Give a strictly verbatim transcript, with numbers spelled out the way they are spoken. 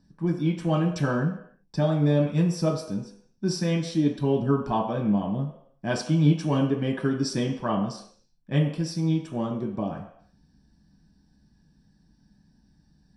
with each one in turn, telling them in substance the same she had told her papa and mama, asking each one to make her the same promise, and kissing each one goodbye.